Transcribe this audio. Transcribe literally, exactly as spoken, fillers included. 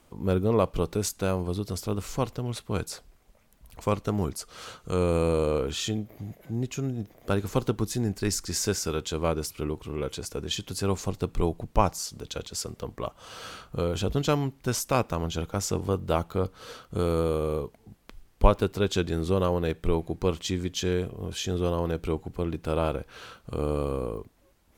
mergând la proteste, am văzut în stradă foarte mulți poeți. Foarte mulți. Uh, și niciun, adică foarte puțini dintre ei scriseseră ceva despre lucrurile acestea, deși toți erau foarte preocupați de ceea ce se întâmpla. Uh, și atunci am testat, am încercat să văd dacă uh, poate trece din zona unei preocupări civice și în zona unei preocupări literare. Uh,